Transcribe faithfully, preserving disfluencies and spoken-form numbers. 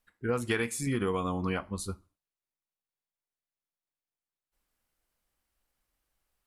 Biraz gereksiz geliyor bana onu yapması.